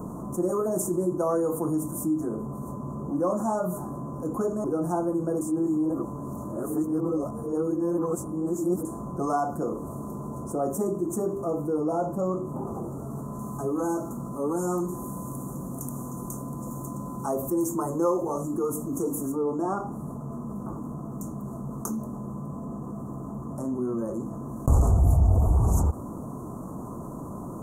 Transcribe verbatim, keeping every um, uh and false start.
Today we're going to sedate Dario for his procedure. We don't have equipment, we don't have any medical unit. The lab coat. So I take the tip of the lab coat, I wrap around, I finish my note while he goes and takes his little nap, and we're ready.